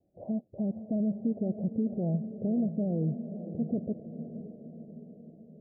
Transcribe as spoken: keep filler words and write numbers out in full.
Hashtag San Ysidro Cathedral, Buenos Aires. Ticket